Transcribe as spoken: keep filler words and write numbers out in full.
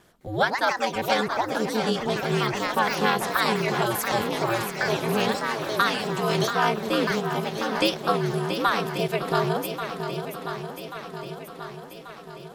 What's up, Laker fans? Welcome to the Laker Fans Podcast. I am your host, of course, Laker Fans. I am joined by the, the only, my favorite co-host.